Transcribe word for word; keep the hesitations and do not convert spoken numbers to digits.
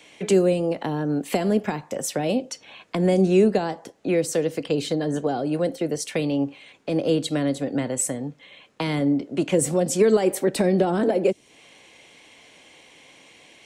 doing um, family practice, right? And then you got your certification as well. You went through this training in age management medicine. And because once your lights were turned on, I guess